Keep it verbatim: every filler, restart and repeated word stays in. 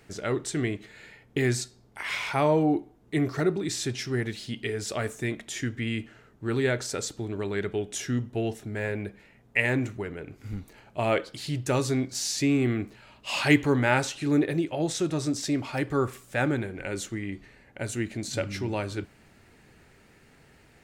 out to me is how incredibly situated he is, I think, to be really accessible and relatable to both men and women. Mm-hmm. Uh, he doesn't seem hyper masculine, and he also doesn't seem hyper feminine as we as we conceptualize mm-hmm. it.